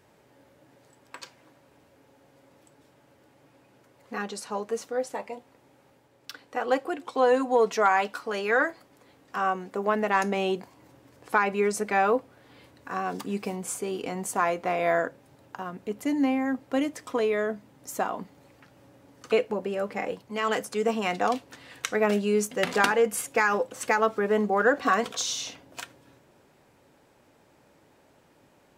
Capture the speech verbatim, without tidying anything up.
Now just hold this for a second. That liquid glue will dry clear. Um, the one that I made five years ago, um, you can see inside there. Um, it's in there, but it's clear, so it will be okay. Now let's do the handle. We're going to use the dotted scallop, scallop ribbon border punch.